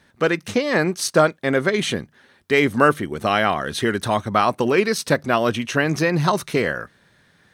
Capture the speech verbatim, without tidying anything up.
but it can stunt innovation. Dave Murphy with I R is here to talk about the latest technology trends in healthcare.